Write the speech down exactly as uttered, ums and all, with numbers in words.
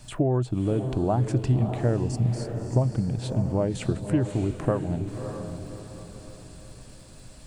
These wars had led to laxity and carelessness, drunkenness and vice were fearfully prevalent.